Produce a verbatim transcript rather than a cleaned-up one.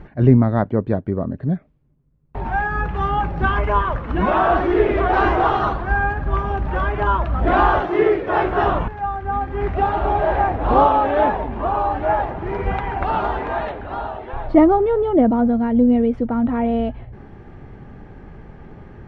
အလိမ္မာကပြောပြပေးပါမယ်ခင်ဗျာရန်ကုန်မြို့မြို့နယ်ပေါင်းစုံကလူငယ်တွေစုပေါင်းထားတဲ့